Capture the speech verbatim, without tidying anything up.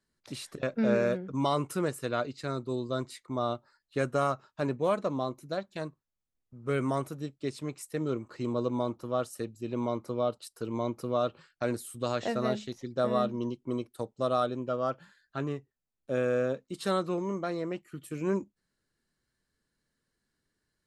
İşte e, Hmm. mantı mesela İç Anadolu'dan çıkma ya da hani bu arada mantı derken böyle mantı deyip geçmek istemiyorum. Kıymalı mantı var, sebzeli mantı var, çıtır mantı var. Hani suda haşlanan Evet. şekilde var, Evet. minik minik toplar halinde var. Hani e, İç Anadolu'nun ben yemek kültürünün